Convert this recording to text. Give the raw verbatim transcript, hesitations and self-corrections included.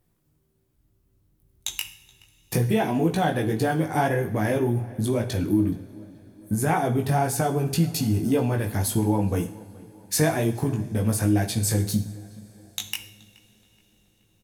Tafiya a mota daga Jami'ar Bayero zuwa Tal'udu. Za a bi ta sabon titi yamma da kasuwar Wambai, sai a yi kudu da masallacin sarki.